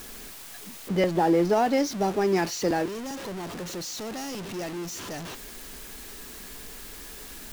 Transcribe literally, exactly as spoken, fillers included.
Des d'aleshores va guanyar-se la vida com a professora i pianista.